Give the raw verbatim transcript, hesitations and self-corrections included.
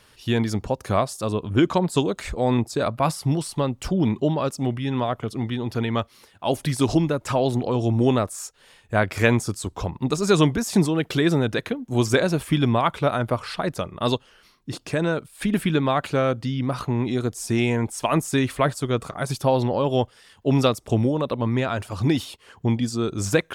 hier in diesem Podcast. Also willkommen zurück und ja, was muss man tun, um als Immobilienmakler, als Immobilienunternehmer auf diese hunderttausend Euro Monatsgrenze ja, zu kommen? Und das ist ja so ein bisschen so eine gläserne Decke, wo sehr, sehr viele Makler einfach scheitern. Also ich kenne viele, viele Makler, die machen ihre zehn, zwanzig, vielleicht sogar dreißigtausend Euro Umsatz pro Monat, aber mehr einfach nicht. Und diese sechs